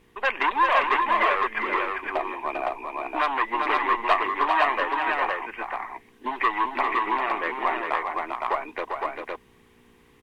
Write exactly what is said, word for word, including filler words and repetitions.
那领导的必要的主要是党的话呢，那么应该由党中央来支持党，应该由党中央来管管管的管的。